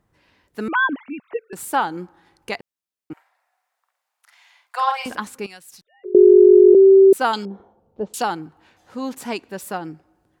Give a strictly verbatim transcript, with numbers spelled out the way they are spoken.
The, the Son gets. God is asking us to. Son, the Son. Who'll take the Son?